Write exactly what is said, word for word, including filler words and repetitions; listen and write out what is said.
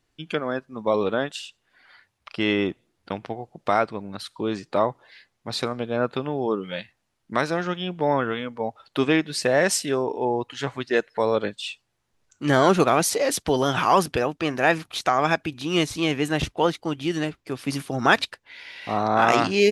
Sim, que eu não entro no Valorant, porque tô um pouco ocupado com algumas coisas e tal. Mas se eu não me engano, eu tô no ouro, velho. Mas é um joguinho bom, é um joguinho bom. Tu veio do C S ou, ou tu já foi direto pro Valorant? Não, eu jogava C S, pô, Lan House, pegava o pendrive, instalava rapidinho, assim, às vezes na escola escondido, né? Porque eu fiz informática. Ah, Aí